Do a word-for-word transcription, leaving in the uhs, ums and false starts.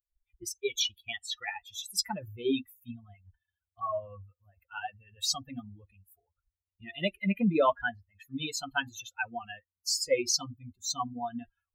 this itch he can't scratch. It's just this kind of vague feeling of like uh, there, there's something I'm looking for, you know. And it and it can be all kinds of things. For me, sometimes it's just I want to say something to someone,